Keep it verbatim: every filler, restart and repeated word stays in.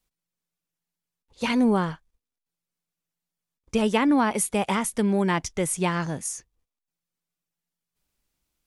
Januar. Der Januar ist der erste Monat des Jahres.